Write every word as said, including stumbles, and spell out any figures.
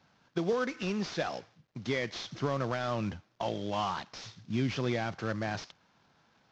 The word incel gets thrown around a lot, usually after a mass